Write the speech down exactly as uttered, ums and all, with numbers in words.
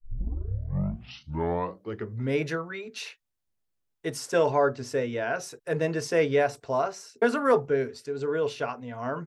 It's not like a major reach. It's still hard to say yes. And then to say yes plus, there's a real boost. It was a real shot in the arm.